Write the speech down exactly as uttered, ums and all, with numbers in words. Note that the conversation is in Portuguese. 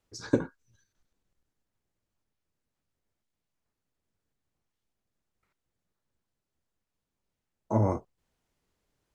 Ó,